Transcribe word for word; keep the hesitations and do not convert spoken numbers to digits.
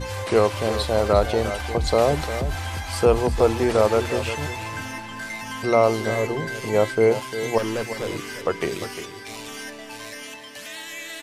Your options are Rajendra Prasad, Sarvepalli Radhakrishna, Lal Nehru या फिर वल्लभ भाई पटेल।